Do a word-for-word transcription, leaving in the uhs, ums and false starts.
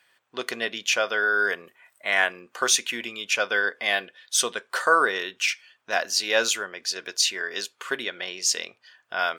looking at each other and and persecuting each other. And so the courage that Zeezrom exhibits here is pretty amazing. Um,